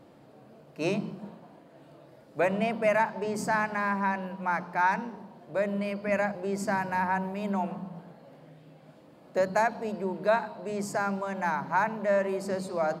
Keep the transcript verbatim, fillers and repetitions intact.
Ki benih perak bisa nahan makan, benih perak bisa nahan minum, tetapi juga bisa menahan dari sesuatu